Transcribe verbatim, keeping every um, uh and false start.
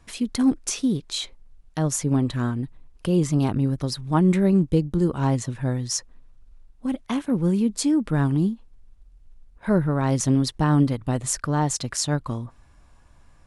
If you don't teach, Elsie went on, gazing at me with those wondering big blue eyes of hers, whatever will you do, Brownie? Her horizon was bounded by the scholastic circle.